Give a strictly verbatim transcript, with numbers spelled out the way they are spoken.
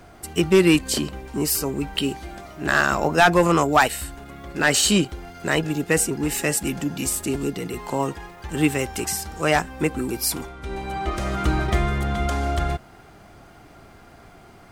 Eberechi Nyesom-Wike na Oga Governor wife. Na she na be the person we first they do this thing where they call river tax. Oh yeah, make we wait small.